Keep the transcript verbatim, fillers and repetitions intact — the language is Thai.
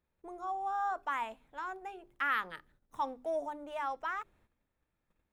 มึงก็เวอร์ไปแล้วในอ่างอ่ะของกูคนเดียวปะ